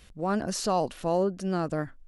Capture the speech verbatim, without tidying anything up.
One assault followed another.